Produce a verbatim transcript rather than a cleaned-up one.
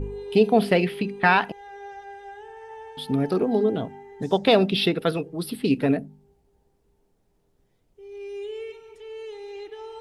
quem consegue ficar... Não é todo mundo, não. Não é qualquer um que chega, faz um curso e fica, né?